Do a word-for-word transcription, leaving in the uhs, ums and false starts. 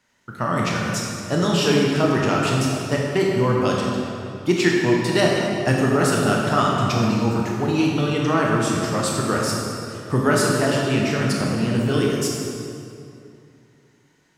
for car insurance, and they'll show you coverage options that fit your budget. Get your quote today at Progressive dot com to join the over twenty-eight million drivers who trust Progressive. Progressive Casualty Insurance Company and Affiliates.